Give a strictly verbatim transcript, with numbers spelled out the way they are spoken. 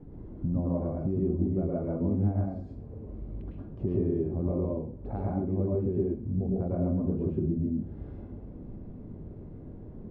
ناراحتی روحی و روانی هست که حالا تعبیرهایی که محترمانه باشه بگیم